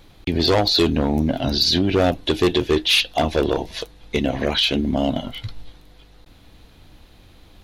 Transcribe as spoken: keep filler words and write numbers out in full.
He was also known as Zurab Davidovich Avalov in a Russian manner.